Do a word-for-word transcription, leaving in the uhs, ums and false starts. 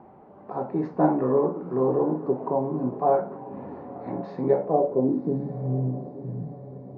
Pakistan lorong tukang empat and Singapore Kong